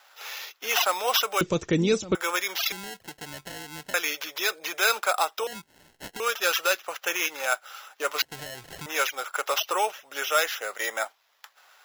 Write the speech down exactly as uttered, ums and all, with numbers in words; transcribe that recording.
И, само собой, под конец поговорим с Натальей Диденко о том, стоит ли ожидать повторения, я бы сказал, снежных катастроф в ближайшее время.